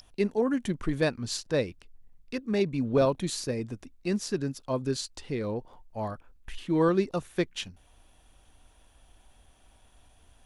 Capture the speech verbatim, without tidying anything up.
In order to prevent mistake, it may be well to say that the incidents of this tale are purely a fiction.